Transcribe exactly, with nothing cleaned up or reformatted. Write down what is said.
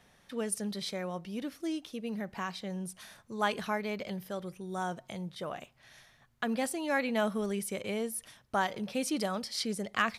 wisdom to share while beautifully keeping her passions lighthearted and filled with love and joy. I'm guessing you already know who Alicia is, but in case you don't, she's an actress